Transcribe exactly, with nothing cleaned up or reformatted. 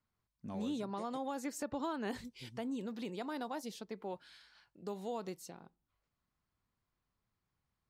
на увазі? Ні, я мала на увазі все погане. Mm-hmm. Та ні, ну блін, я маю на увазі, що, типу, доводиться